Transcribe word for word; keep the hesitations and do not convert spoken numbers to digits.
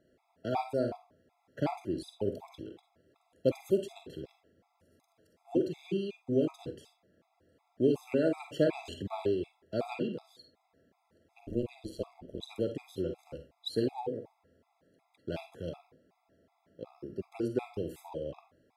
at the countries or continent. But fortunately, what he wanted was rather challenged by other neighbors, who wanted some conservatives like uh, Singapore, like uh, uh, the president of uh,